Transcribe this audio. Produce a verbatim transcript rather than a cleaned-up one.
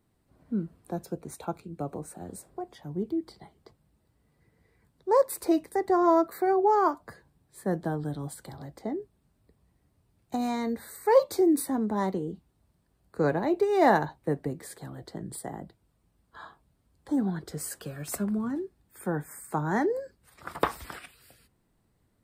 Hmm, that's what this talking bubble says. What shall we do tonight? Let's take the dog for a walk, said the little skeleton. And frighten somebody. Good idea, the big skeleton said. They want to scare someone for fun?